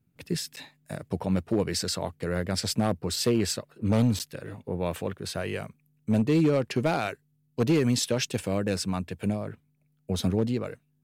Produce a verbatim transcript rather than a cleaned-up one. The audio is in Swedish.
faktiskt på att komma på vissa saker och är ganska snabb på att se mönster och vad folk vill säga. Men det gör tyvärr, och det är min största fördel som entreprenör och som rådgivare,